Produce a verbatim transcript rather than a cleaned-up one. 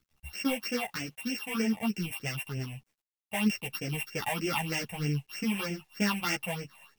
Software, I T-Schulen und Dienstleistungen. Bahnspezialist für Audioanleitungen, Schulung, Fernwartung,